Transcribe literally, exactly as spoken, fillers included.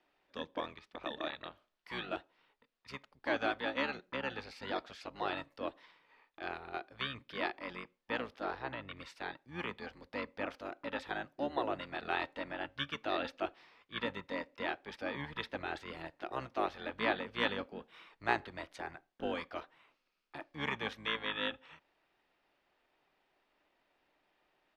tuolta pankista vähän lainaa. Kyllä. Sitten kun käytetään vielä edellisessä jaksossa mainittua ää, vinkkiä, eli perustaa hänen nimissään yritys, mutta ei perusta edes hänen omalla nimellään, ettei meidän digitaalista identiteettiä pystyä yhdistämään siihen, että annetaan sille vielä, vielä joku Mäntymetsän poika yritysniminen.